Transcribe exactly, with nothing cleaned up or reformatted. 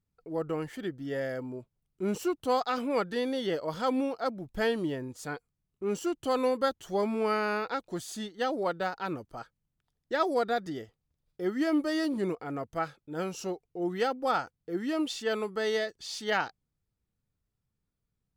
wɔ dɔnhwere biara mu. Nsutɔ ahoɔden ne yɛ ɔha mu abupɛn mmiɛnsa. Nsutɔ no bɛtoa mu a akosi yɛawoda anɔpa. Yɛawoda deɛ, ewiem bɛyɛ nwunu anɔpa, nanso owia bɔ a ewiem hye no bɛyɛ hye a